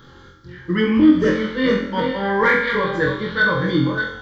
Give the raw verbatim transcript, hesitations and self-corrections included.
Remove the sin of unrighteousness instead of me.